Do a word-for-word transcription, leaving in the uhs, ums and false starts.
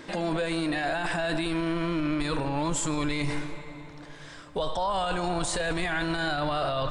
بين أحد من رسله وقالوا سمعنا وأطعنا